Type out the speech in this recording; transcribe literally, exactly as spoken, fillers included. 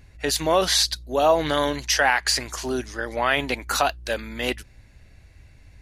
His most well-known tracks include "Rewind" and "Cut the Mid".